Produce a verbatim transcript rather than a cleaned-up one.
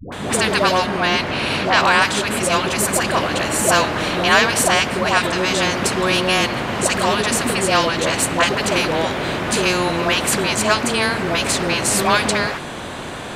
They're developed when uh, are actually physiologists and psychologists. So in I R I S Tech, we have the vision to bring in psychologists and physiologists at the table to make screens healthier, make screens smarter.